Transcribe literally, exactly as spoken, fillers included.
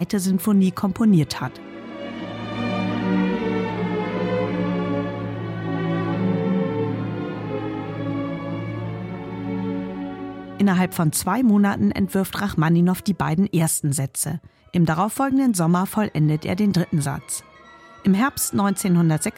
Sinfonie komponiert hat. Innerhalb von zwei Monaten entwirft Rachmaninow die beiden ersten Sätze. Im darauffolgenden Sommer vollendet er den dritten Satz. Im Herbst neunzehnhundertsechsundachtzig